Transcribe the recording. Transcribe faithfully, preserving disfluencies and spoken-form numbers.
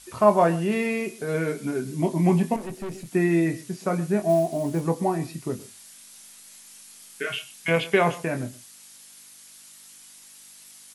travaillé, euh, mon, mon diplôme était, c'était spécialisé en, en développement et site web. P H P, H T M L.